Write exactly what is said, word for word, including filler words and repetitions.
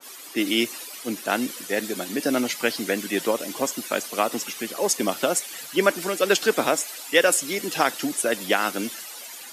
punkt de und dann werden wir mal miteinander sprechen, wenn du dir dort ein kostenfreies Beratungsgespräch ausgemacht hast, jemanden von uns an der Strippe hast, der das jeden Tag tut seit Jahren